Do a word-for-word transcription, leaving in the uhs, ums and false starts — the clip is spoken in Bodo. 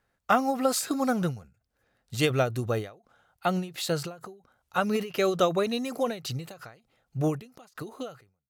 आं अब्ला सोमोनांदोंमोन जेब्ला दुबाईआव आंनि फिसाज्लाखौ आमेरिकायाव दावबायनायनि गनायथिनि थाखाय बर्डिं पासखौ होआखैमोन।